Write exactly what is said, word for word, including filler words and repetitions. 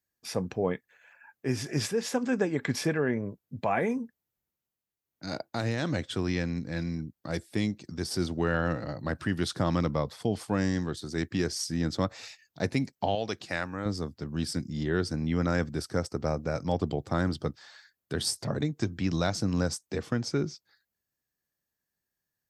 some point. Is is this something that you're considering buying? Uh, I am actually, and and I think this is where uh, my previous comment about full frame versus A P S C and so on. I think all the cameras of the recent years, and you and I have discussed about that multiple times, but there's starting to be less and less differences.